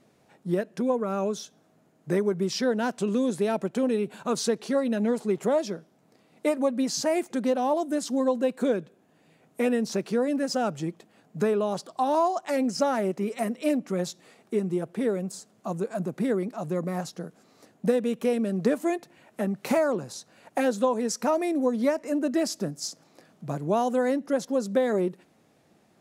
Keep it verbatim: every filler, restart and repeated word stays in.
Yet to arouse, they would be sure not to lose the opportunity of securing an earthly treasure. It would be safe to get all of this world they could. And in securing this object, they lost all anxiety and interest in the appearance of the, and the appearing of their master. They became indifferent and careless, as though his coming were yet in the distance. But while their interest was buried,